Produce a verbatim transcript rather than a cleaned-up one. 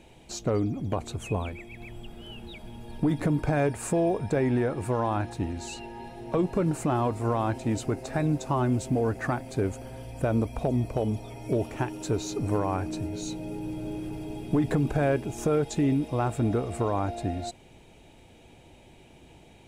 stone butterfly. We compared four dahlia varieties. Open-flowered varieties were ten times more attractive than the pom-pom or cactus varieties. We compared thirteen lavender varieties.